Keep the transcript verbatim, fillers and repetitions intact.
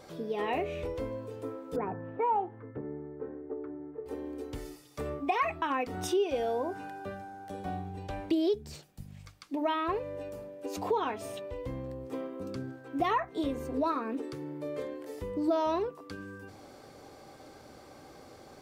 Here, let's say there are two big brown squares. There is one long